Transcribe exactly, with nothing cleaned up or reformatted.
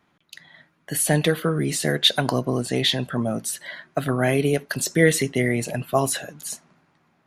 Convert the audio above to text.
The Center for Research on Globalization promotes a variety of conspiracy theories and falsehoods.